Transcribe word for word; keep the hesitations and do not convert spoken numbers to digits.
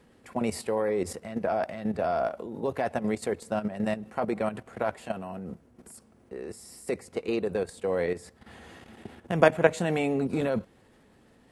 twenty stories and, uh, and uh, look at them, research them, and then probably go into production on six to eight of those stories. And by production, I mean, you know,